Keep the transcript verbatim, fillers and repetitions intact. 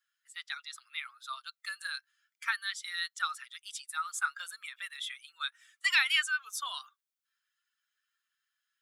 在讲解什么内容的时候，就跟着看那些教材，就一起这样上课，是免费的学英文。这个 idea 是不是不错？